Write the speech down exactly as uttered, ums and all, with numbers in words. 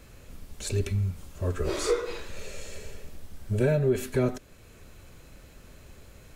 sleeping wardrobes. Then we've got